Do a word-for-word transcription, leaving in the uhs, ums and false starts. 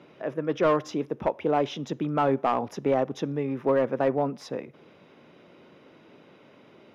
of the majority of the population to be mobile, to be able to move wherever they want to.